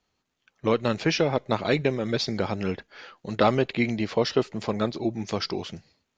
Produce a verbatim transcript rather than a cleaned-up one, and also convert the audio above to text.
Leutnant Fischer hat nach eigenem Ermessen gehandelt und damit gegen die Vorschriften von ganz oben verstoßen.